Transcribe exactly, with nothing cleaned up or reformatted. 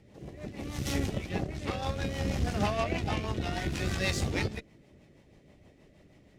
Falling and hard all night in this windy